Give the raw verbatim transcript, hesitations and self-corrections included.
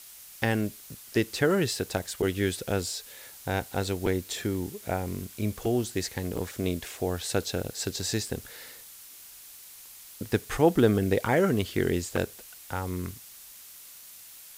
and the terrorist attacks were used as uh, as a way to um, impose this kind of need for such a such a system. The problem and the irony here is that um,